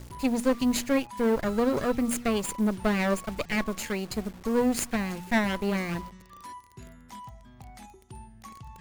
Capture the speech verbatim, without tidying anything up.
He was looking straight through a little open space in the boughs of the apple tree to the blue sky far beyond.